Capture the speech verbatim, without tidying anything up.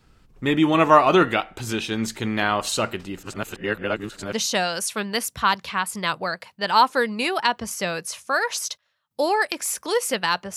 Maybe one of our other gut positions can now suck a defense. The shows from this podcast network that offer new episodes first or exclusive episodes